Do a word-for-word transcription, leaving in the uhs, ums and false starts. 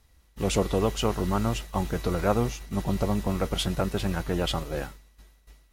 Los ortodoxos rumanos, aunque tolerados, no contaban con representantes en aquella asamblea.